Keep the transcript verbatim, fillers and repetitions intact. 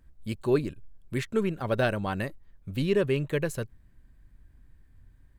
இக்கோயில் விஷ்ணுவின் அவதாரமான வீர வேங்கட சத்.